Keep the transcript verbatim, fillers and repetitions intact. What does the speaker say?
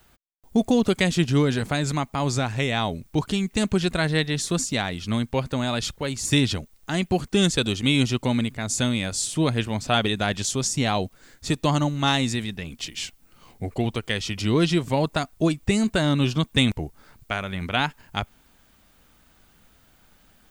O CoutoCast de hoje faz uma pausa real, porque em tempos de tragédias sociais, não importam elas quais sejam, a importância dos meios de comunicação e a sua responsabilidade social se tornam mais evidentes. O CoutoCast de hoje volta oitenta anos no tempo, para lembrar a